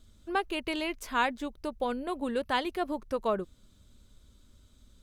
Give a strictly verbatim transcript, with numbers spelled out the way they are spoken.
কর্মা কেটলের ছাড় যুক্ত পণ্যগুলো তালিকাভুক্ত করো